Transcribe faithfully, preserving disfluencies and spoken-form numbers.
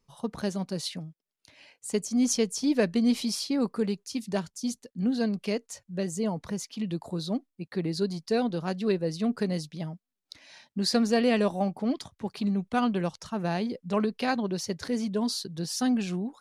représentation. Cette initiative a bénéficié au collectif d'artistes Nous Enquête, basé en Presqu'île de Crozon et que les auditeurs de Radio Évasion connaissent bien. Nous sommes allés à leur rencontre pour qu'ils nous parlent de leur travail dans le cadre de cette résidence de cinq jours